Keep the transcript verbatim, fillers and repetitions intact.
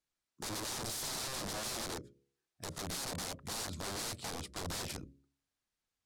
This is so negative and forget about God's miraculous provision.